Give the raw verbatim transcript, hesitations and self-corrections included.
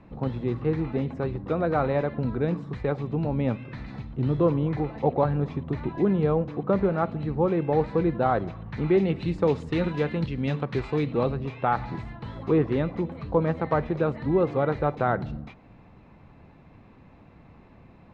com D Js residentes agitando a galera com grandes sucessos do momento. E no domingo ocorre no Instituto União o campeonato de voleibol solidário, em benefício ao Centro de Atendimento à Pessoa Idosa de Tapes. O evento começa a partir das duas horas da tarde.